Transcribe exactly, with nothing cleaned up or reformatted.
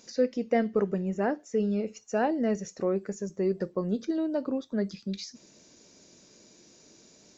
Высокие темпы урбанизации и неофициальная застройка создают дополнительную нагрузку на технический